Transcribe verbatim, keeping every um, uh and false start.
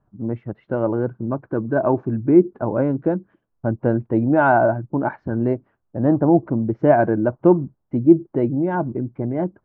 مش هتشتغل غير في المكتب ده او في البيت او ايا كان. فانت التجميعة هتكون احسن ليه؟ لان انت ممكن بسعر اللابتوب تجيب تجميعة بامكانيات